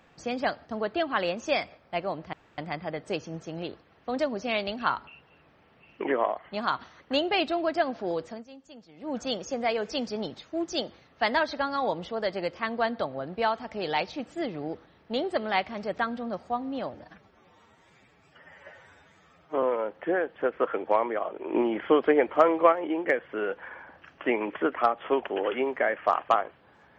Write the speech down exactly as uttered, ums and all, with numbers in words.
先生通过电话连线来跟我们谈谈谈他的最新经历。冯正虎先生您好。你好。你好，您被中国政府曾经禁止入境，现在又禁止你出境，反倒是刚刚我们说的这个贪官董文标，他可以来去自如。您怎么来看这当中的荒谬呢？嗯，这这是很荒谬。你说这些贪官应该是禁止他出国，应该法办。